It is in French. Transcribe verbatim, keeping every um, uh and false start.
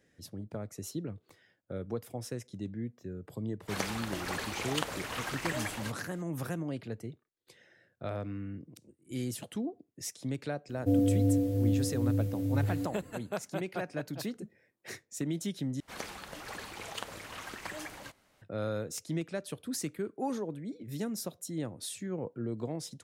Ils sont hyper accessibles. Euh, boîte française qui débute, euh, premier produit, euh, touché, avec lequel je me suis vraiment, vraiment éclaté. Euh, et surtout, ce qui m'éclate là tout de suite, oui, je sais, on n'a pas le temps, on n'a pas le temps, oui, ce qui m'éclate là tout de suite, c'est Mitty qui me dit. Euh, ce qui m'éclate surtout, c'est qu'aujourd'hui vient de sortir sur le grand site